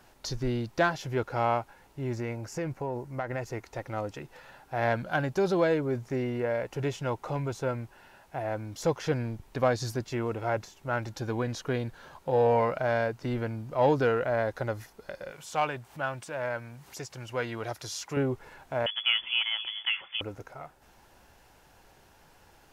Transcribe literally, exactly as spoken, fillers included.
to the dash of your car using simple magnetic technology. Um, and it does away with the uh, traditional cumbersome um, suction devices that you would have had mounted to the windscreen, or uh, the even older uh, kind of uh, solid mount um, systems where you would have to screw uh, out of the car.